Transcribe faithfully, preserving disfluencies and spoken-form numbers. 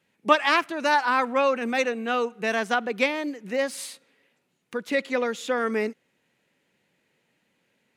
But after that, I wrote and made a note that as I began this particular sermon,